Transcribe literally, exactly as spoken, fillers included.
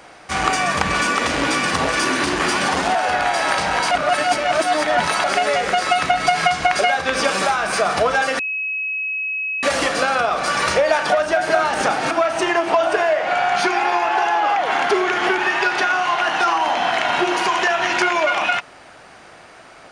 La deuxième place, on a les et la troisième place, voici le Français. Je veux entendre tout le public de Cahors maintenant pour son dernier tour.